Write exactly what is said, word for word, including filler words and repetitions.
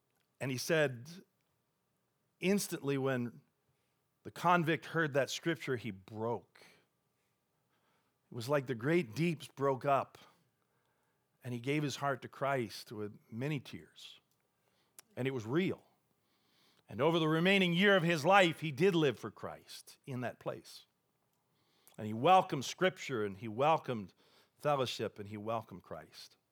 And he said, instantly when the convict heard that scripture, he broke. It was like the great deeps broke up, and he gave his heart to Christ with many tears. And it was real. And over the remaining year of his life, he did live for Christ in that place. And he welcomed Scripture, and he welcomed fellowship, and he welcomed Christ.